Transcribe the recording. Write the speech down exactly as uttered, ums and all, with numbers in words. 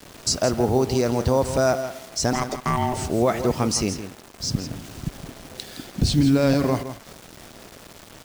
البهوتي المتوفى سنة واحد وخمسين. بسم الله. بسم الله الرحمن